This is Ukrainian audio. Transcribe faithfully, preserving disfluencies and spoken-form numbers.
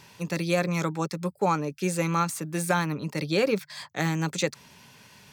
інтер'єрні роботи виконує, який займався дизайном інтер'єрів на початку.